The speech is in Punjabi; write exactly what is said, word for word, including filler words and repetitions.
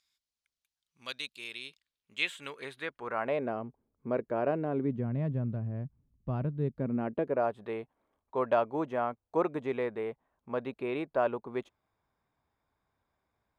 ਮਦੀਕੇਰੀ, ਜਿਸ ਨੂੰ ਇਸ ਦੇ ਪੁਰਾਣੇ ਨਾਮ ਮਰਕਾਰਾ ਨਾਲ ਵੀ ਜਾਣਿਆ ਜਾਂਦਾ ਹੈ, ਭਾਰਤ ਦੇ ਕਰਨਾਟਕ ਰਾਜ ਦੇ ਕੋਡਾਗੂ ਜਾਂ ਕੁਰਗ ਜ਼ਿਲ੍ਹੇ ਦੇ ਮਦੀਕੇਰੀ ਤਾਲੁਕ ਵਿੱਚ